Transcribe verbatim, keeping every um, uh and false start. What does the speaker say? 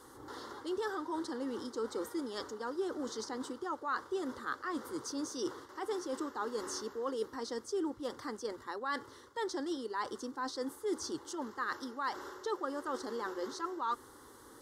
凌天航空成立于一九九四年，主要业务是山区吊挂、电塔、爱子迁徙，还曾协助导演齐柏林拍摄纪录片《看见台湾》。但成立以来，已经发生四起重大意外，这回又造成两人伤亡。